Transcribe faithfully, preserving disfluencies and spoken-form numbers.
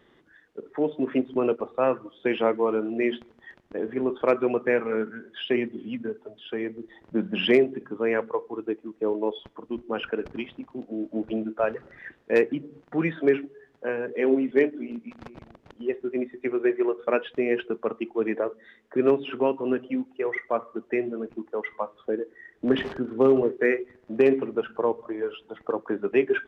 fosse no fim de semana passado, seja agora neste. A Vila de Frades é uma terra cheia de vida, portanto, cheia de, de, de gente que vem à procura daquilo que é o nosso produto mais característico, o, o vinho de talha, uh, e por isso mesmo uh, é um evento e, e, e estas iniciativas em Vila de Frades têm esta particularidade que não se esgotam naquilo que é o espaço de tenda, naquilo que é o espaço de feira, mas que vão até dentro das próprias, das próprias adegas,